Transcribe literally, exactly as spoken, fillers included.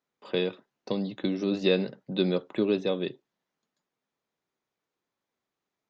frère, tandis que Josiane demeure plus réservée.